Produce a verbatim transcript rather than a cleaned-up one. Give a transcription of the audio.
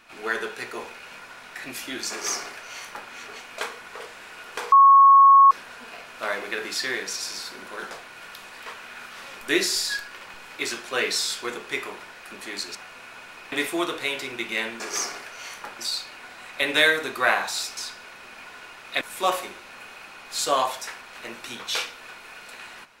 where the pickle confuses. Alright, we gotta be serious, this is important. This is a place where the pickle confuses. Before the painting begins, and there the grass, and fluffy, soft, and peach.